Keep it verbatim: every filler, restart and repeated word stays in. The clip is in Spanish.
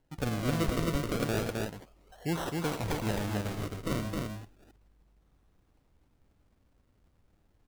justo hacia adelante.